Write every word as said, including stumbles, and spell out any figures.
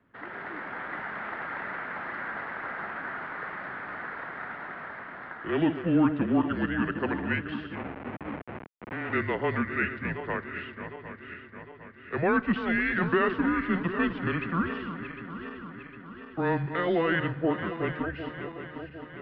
And I look forward to working with you in the coming weeks. And in the one hundred eighteenth Congress. And why don't you see ambassadors and defense ministers from allied and partner countries?